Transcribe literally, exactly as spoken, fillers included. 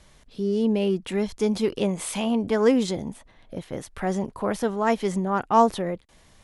He may drift into insane delusions if his present course of life is not altered.